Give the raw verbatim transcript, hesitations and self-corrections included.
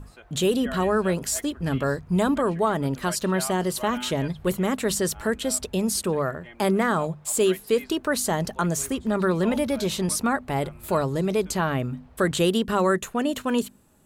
J D Power ranks Sleep Number number one in customer satisfaction with mattresses purchased in-store. And now, save fifty percent on the Sleep Number Limited Edition Smart Bed for a limited time. For J D Power twenty twenty-three